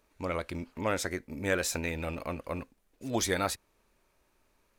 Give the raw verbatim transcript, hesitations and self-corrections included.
monellakin, monessakin mielessä niin on, on, on uusien asioiden